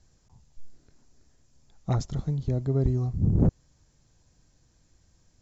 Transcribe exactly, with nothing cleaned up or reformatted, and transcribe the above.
Астрахань, я говорила.